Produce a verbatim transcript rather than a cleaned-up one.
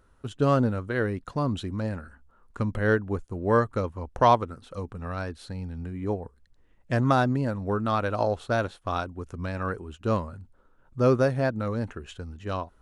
was done in a very clumsy manner compared with the work of a Providence opener I had seen in New York, and my men were not at all satisfied with the manner it was done, though they had no interest in the job.